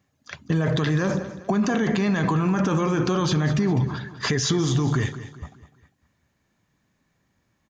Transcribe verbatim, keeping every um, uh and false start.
En la actualidad cuenta Requena con un matador de toros en activo, Jesús Duque.